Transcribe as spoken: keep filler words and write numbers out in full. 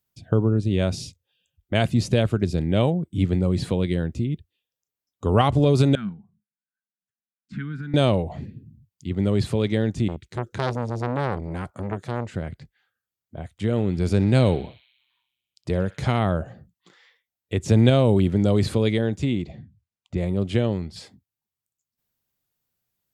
Herbert is a yes. Matthew Stafford is a no, even though he's fully guaranteed. Garoppolo's a no. Tua is a no, even though he's fully guaranteed. Kirk Cousins is a no, not under contract. Mac Jones is a no. Derek Carr, it's a no, even though he's fully guaranteed. Daniel Jones,